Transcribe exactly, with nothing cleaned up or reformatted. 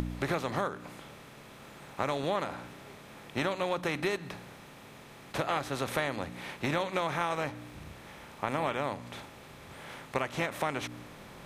because I'm hurt. I don't want to. You don't know what they did to us as a family. You don't know how they... I know I don't. But I can't find a